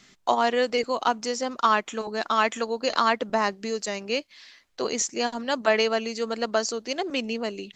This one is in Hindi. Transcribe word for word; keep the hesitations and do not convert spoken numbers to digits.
और देखो अब जैसे हम आठ लोग हैं, आठ लोगों के आठ बैग भी हो जाएंगे। तो इसलिए हम ना बड़े वाली जो मतलब बस होती है ना, मिनी वाली,